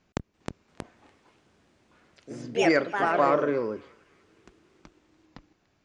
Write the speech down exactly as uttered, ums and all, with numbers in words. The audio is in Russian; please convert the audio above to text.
Сбер тупорылый.